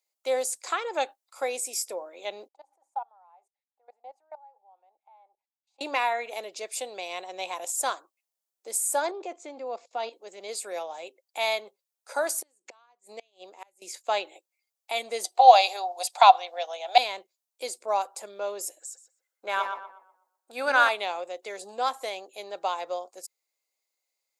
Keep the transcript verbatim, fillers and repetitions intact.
there's kind of a crazy story. And just to summarize, there was an Israelite woman, and she married an Egyptian man, and they had a son. The son gets into a fight with an Israelite and curses God's name as he's fighting. And this boy, who was probably really a man, is brought to Moses. Now, you and I know that there's nothing in the Bible that's